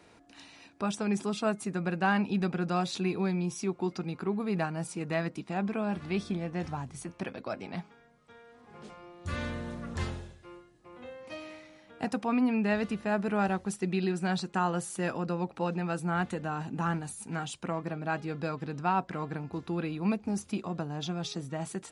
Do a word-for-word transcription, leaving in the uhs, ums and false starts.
Poštovani slušalci, dobar dan i dobrodošli u emisiju Kulturni krugovi. Danas je deveti februar dve hiljade dvadeset prve. godine. Eto, pominjem deveti februar, ako ste bili uz naše talase od ovog podneva, znate da danas naš program Radio Beograd dva, program kulture i umetnosti, obeležava šezdeset